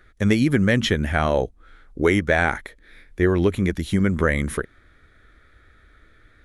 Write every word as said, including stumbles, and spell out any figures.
And they even mention how, way back, they were looking at the human brain for